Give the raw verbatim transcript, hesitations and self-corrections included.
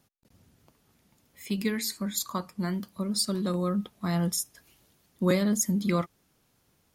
Figures for Scotland also lowered whilst Wales and Yorkshire